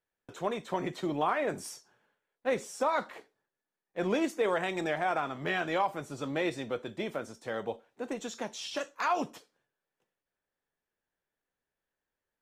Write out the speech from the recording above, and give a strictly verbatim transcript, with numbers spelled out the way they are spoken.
The twenty twenty-two Lions, they suck. At least they were hanging their hat on them. Man, the offense is amazing, but the defense is terrible. Then they just got shut out.